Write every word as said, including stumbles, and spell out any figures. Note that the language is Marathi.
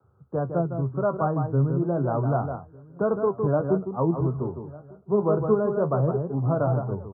त्याचा दुसरा पाय जमिनीला लावला तर तो खेळातून आऊट होतो व वर्तुळाच्या बाहेर उभा राहतो.